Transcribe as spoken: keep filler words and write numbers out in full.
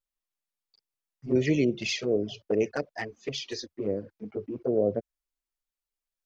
Usually the shoals break up and fish disappear into deeper water.